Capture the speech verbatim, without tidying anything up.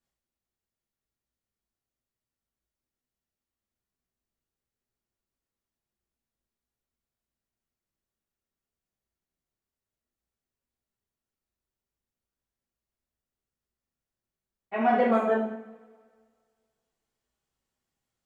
É uma demanda